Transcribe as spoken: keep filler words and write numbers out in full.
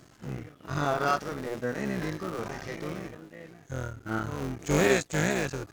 हाँ रात को भी नहीं होता, नहीं नहीं दिन को होते खेतों में। हाँ चूहे चूहे ऐसे होते।